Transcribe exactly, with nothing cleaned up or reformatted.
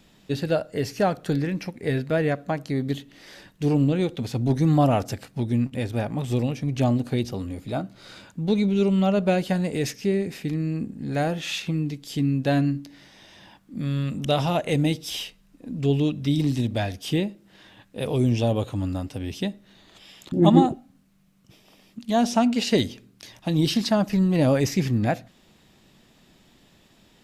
Mesela eski aktörlerin çok ezber yapmak gibi bir durumları yoktu. Mesela bugün var artık. Bugün ezber yapmak zorunlu çünkü canlı kayıt alınıyor filan. Bu gibi durumlarda belki hani eski filmler şimdikinden daha emek dolu değildir belki. E, oyuncular bakımından tabii ki. Hı hı. Ama yani sanki şey hani Yeşilçam filmleri, o eski filmler